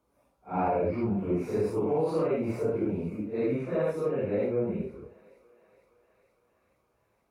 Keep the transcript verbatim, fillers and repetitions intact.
Ha raggiunto il sesto posto negli Stati Uniti e il terzo nel Regno Unito.